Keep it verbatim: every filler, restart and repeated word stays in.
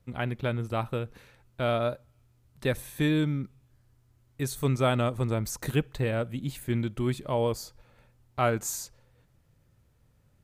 eine kleine Sache. Äh, der Film ist von seiner, von seinem Skript her, wie ich finde, durchaus als